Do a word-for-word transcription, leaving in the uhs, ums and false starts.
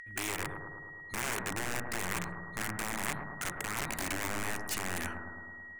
biro me yubo gaa matino madongo ka kwan i lwangne China.